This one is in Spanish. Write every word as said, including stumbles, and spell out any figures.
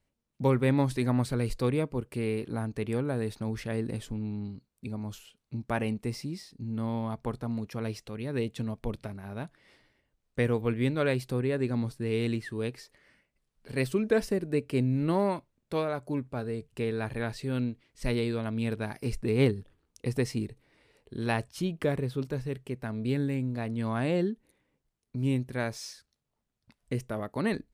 Volvemos, digamos, a la historia porque la anterior, la de Snow Child, es un, digamos, un paréntesis, no aporta mucho a la historia, de hecho no aporta nada. Pero volviendo a la historia, digamos, de él y su ex, resulta ser de que no toda la culpa de que la relación se haya ido a la mierda es de él. Es decir, la chica resulta ser que también le engañó a él mientras estaba con él.